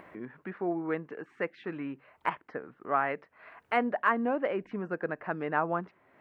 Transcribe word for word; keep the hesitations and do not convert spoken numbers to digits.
before we went sexually active, right? And I know the A-teamers are going to come in. I want